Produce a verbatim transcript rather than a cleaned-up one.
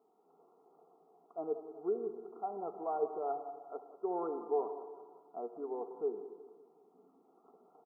And it reads kind of like a, a storybook, as you will see.